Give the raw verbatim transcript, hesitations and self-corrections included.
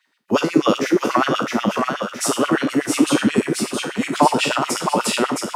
Whether you love true high, love true high, love celebrity entertainment, or you call the shots, call the shots.